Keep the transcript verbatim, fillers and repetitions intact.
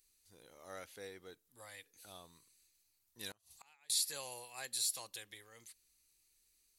R F A, but right. Um, you know, I still, I just thought there'd be room. For